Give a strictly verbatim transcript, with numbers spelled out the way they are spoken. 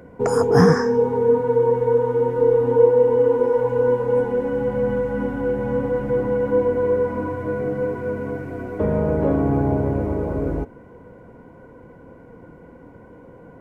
Baba,